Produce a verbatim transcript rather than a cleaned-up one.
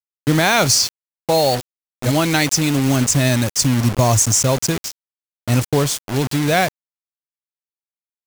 Your Mavs fall one nineteen to one ten to the Boston Celtics. And, of course, we'll do that